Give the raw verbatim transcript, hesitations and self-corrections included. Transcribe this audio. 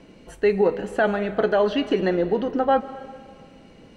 год. Самыми продолжительными будут новогодние.